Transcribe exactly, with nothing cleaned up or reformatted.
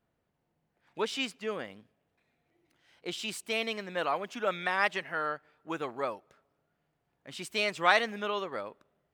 What she's doing is she's standing in the middle. I want you to imagine her with a rope. And she stands right in the middle of the rope.